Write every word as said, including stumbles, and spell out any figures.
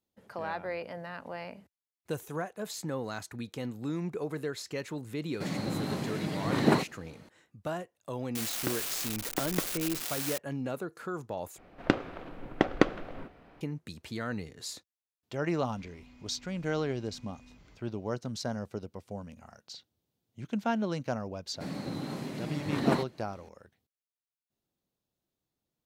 collaborate yeah. in that way. The threat of snow last weekend loomed over their scheduled video shoot for the Dirty Laundry stream, but Owen and Stuart seemed unfazed by yet another curveball in B P R News. Dirty Laundry was streamed earlier this month through the Wortham Center for the Performing Arts. You can find a link on our website, w v public dot org.